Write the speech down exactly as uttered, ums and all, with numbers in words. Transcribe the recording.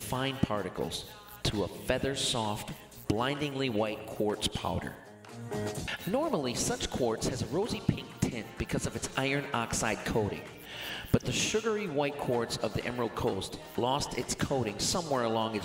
fine particles to a feather-soft, blindingly white quartz powder. Normally, such quartz has a rosy pink tint because of its iron oxide coating, but the sugary white quartz of the Emerald Coast lost its coating somewhere along its